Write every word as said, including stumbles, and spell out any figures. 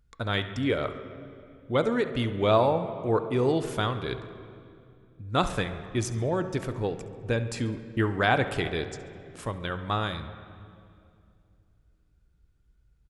An idea, whether it be well or ill-founded, nothing is more difficult than to eradicate it from their mind.